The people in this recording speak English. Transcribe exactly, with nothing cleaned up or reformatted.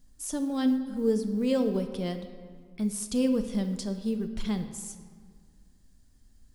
someone who is real wicked, and stay with him till he repents.